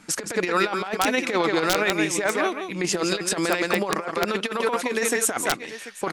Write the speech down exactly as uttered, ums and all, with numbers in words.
Es que perdieron la máquina y que volvieron a reiniciarlo y me hicieron el examen ahí como rápido. No, yo no confío en ese examen,